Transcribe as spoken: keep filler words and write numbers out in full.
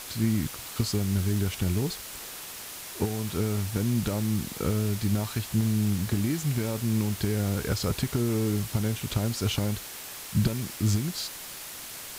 die kriegst du dann in der Regel ja schnell los. Und äh, wenn dann äh, die Nachrichten gelesen werden und der erste Artikel Financial Times erscheint, dann sinkt